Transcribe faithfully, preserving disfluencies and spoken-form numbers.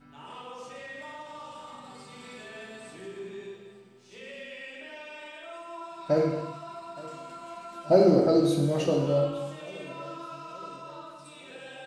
حلو حلو حلو بسم الله ما شاء الله.